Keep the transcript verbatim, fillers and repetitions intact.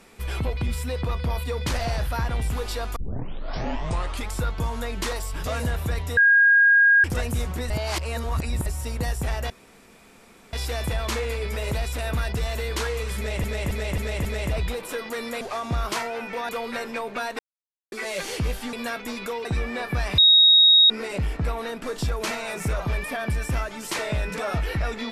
Hope you slip up off your path. I don't switch up. Mark kicks up on they desk, unaffected. Then get busy and want easy. See, that's how that shit tell me, man. That's how my daddy raised me, man, man, man, man. That glittering make on my homeboy. Don't let nobody, man. If you not be gold, you never have, man. Go and put your hands up. When times is hard, you stand up. L U